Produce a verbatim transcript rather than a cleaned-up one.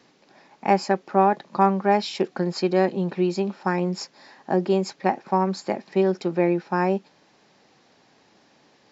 as a prod Congress should consider increasing fines against platforms that fail to verify